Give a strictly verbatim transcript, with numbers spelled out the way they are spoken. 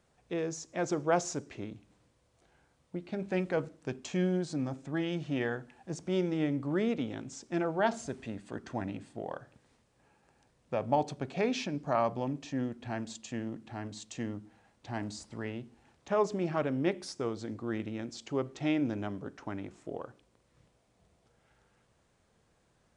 is as a recipe. We can think of the twos and the three here as being the ingredients in a recipe for twenty-four. The multiplication problem, two times two times two times three, tells me how to mix those ingredients to obtain the number twenty-four.